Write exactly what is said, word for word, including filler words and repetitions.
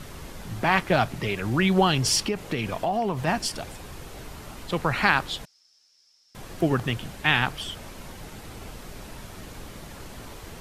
backup data, rewind, skip data, all of that stuff. So perhaps forward-thinking apps